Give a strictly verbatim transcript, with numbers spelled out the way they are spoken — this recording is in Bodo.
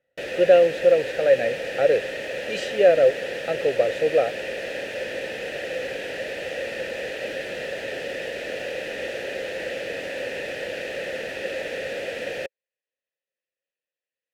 गोदाव सोराव सालायनाय आरो पिसिआरआव आंखौ बारस'ब्ला